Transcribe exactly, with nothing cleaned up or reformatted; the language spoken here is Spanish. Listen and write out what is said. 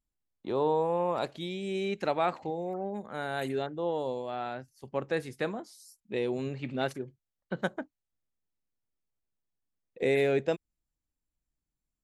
Yo aquí trabajo ah, ayudando a soporte de sistemas de un gimnasio. Eh, ahorita